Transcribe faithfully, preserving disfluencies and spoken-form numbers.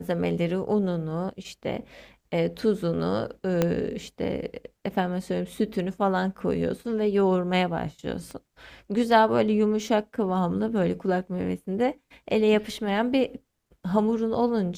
malzemeleri, ununu, işte e, tuzunu, e, işte efendim söyleyeyim sütünü falan koyuyorsun ve yoğurmaya başlıyorsun. Güzel böyle yumuşak kıvamlı böyle kulak memesinde ele yapışmayan bir hamurun olunca